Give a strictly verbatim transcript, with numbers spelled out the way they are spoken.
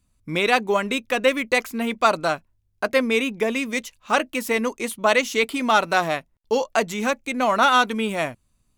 ਮੇਰਾ ਗੁਆਂਢੀ ਕਦੇ ਵੀ ਟੈਕਸ ਨਹੀਂ ਭਰਦਾ ਅਤੇ ਮੇਰੀ ਗਲੀ ਵਿੱਚ ਹਰ ਕਿਸੇ ਨੂੰ ਇਸ ਬਾਰੇ ਸ਼ੇਖੀ ਮਾਰਦਾ ਹੈ। ਉਹ ਅਜਿਹਾ ਘਿਣਾਉਣਾ ਆਦਮੀ ਹੈ।